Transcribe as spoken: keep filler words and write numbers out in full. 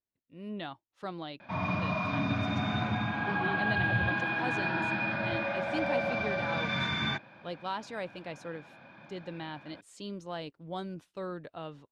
No, from, like, the time I was a child. Mhm. And then I have a bunch of cousins, and I think I figured out like, last year, I think I sort of did the math, and it seems like one third of